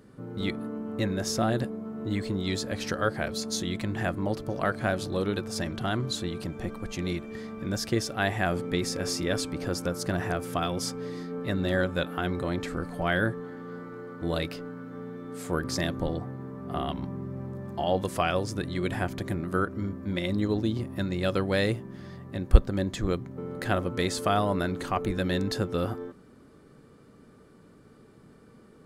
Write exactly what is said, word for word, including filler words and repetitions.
you in this side, you can use extra archives. So you can have multiple archives loaded at the same time, so you can pick what you need. In this case, I have base S C S because that's going to have files in there that I'm going to require. Like, for example, um, all the files that you would have to convert manually in the other way and put them into a kind of a base file and then copy them into the